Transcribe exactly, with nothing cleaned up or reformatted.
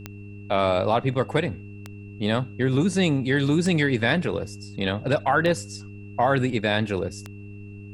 uh, a lot of people are quitting. You know, you're losing, you're losing your evangelists. You know, the artists are the evangelists.